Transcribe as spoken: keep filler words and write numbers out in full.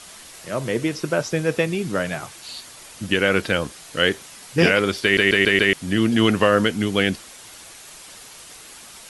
you know, maybe it's the best thing that they need right now. Get out of town, right? Get out of the state, state, state, state. New, new environment, new land.